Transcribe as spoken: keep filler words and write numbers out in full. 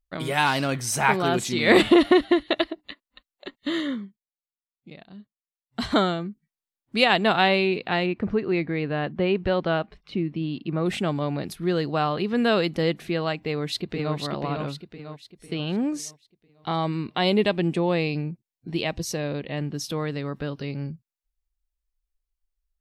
From yeah, I know exactly what you year. mean. yeah. Um, yeah, no, I, I completely agree that they build up to the emotional moments really well, even though it did feel like they were skipping they were over skipping a lot over, of skipping over, skipping things. Over, skipping over, skipping over. Um, I ended up enjoying the episode and the story they were building